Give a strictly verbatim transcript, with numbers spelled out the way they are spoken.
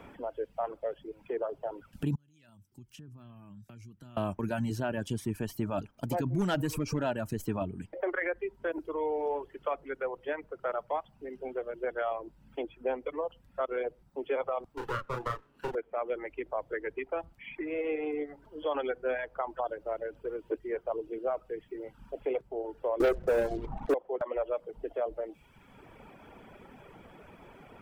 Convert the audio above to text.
în acest an ca și în ceilalți ani. Primăria cu ce va ajuta organizarea acestui festival? Adică buna desfășurare a festivalului. Suntem pregătiți pentru situațiile de urgență care apar din punct de vedere a incidentelor, care în general trebuie să avem echipa pregătită și zonele de campare care trebuie să fie salubrizate și acele cu toalete, locuri amenajate special pentru